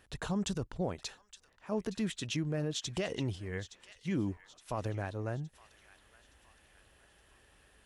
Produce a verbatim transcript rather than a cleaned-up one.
To come to the point, how the deuce did you manage to get in here, you, Father Madeleine?